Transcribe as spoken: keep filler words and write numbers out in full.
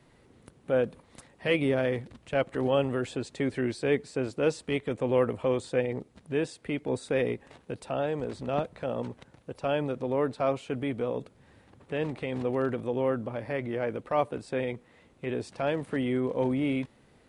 But Haggai chapter one, verses two through six says, Thus speaketh the Lord of hosts, saying, This people say, The time is not come, the time that the Lord's house should be built. Then came the word of the Lord by Haggai the prophet, saying, It is time for you, O ye,